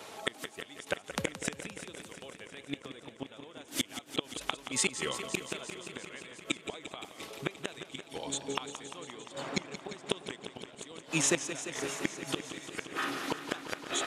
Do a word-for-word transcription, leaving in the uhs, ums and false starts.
especialista en servicios de soporte técnico de computadoras y laptops a domicilio, instalación de redes y Wi-Fi, venta de equipos, accesorios y repuestos de computación y C C C.